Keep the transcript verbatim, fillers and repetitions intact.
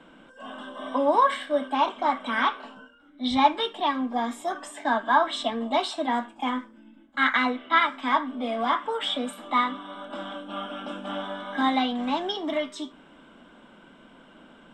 Ułóż futerko tak, żeby kręgosłup schował się do środka, a alpaka była puszysta. Kolejnymi drucikami